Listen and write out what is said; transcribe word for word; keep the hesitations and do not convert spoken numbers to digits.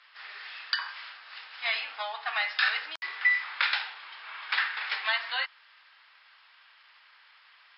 E aí volta mais dois minutos. Mais dois